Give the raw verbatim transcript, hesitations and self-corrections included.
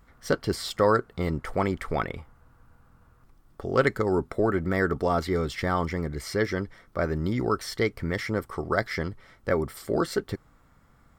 set to start in twenty twenty. Politico reported Mayor de Blasio is challenging a decision by the New York State Commission of Correction that would force it to